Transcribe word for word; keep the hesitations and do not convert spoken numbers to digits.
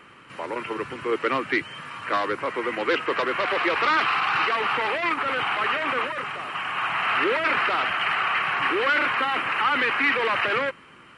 Balón sobre punto de penalti. Cabezazo de Modesto, cabezazo hacia atrás. Y autogol del Español de Huertas. Huertas. Huertas ha metido la pelota.